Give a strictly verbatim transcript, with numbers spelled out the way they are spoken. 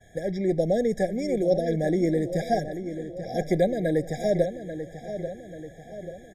لأجل ضمان تأمين الوضع المالي للاتحاد، مؤكدا أن الاتحاد